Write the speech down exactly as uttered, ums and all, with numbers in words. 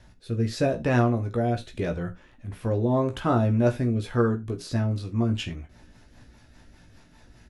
So they sat down on the grass together, and for a long time nothing was heard but sounds of munching.